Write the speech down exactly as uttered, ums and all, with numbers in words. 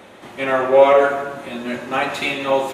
in our water in nineteen oh